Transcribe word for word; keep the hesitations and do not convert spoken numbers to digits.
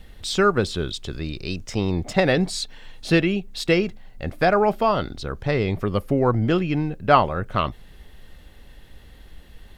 Services to the eighteen tenants. City, state, and federal funds are paying for the four million dollars comp.